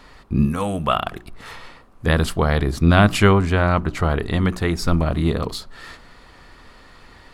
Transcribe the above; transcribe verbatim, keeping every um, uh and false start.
Nobody. That is why it is not your job to try to imitate somebody else.